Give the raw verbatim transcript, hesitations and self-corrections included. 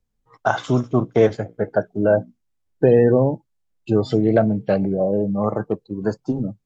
Azul turquesa, espectacular. Pero yo soy de la mentalidad de no repetir destino.